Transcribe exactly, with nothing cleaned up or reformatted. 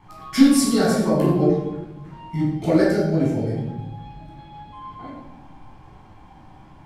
treats me as if I'm nobody. You collected money for me.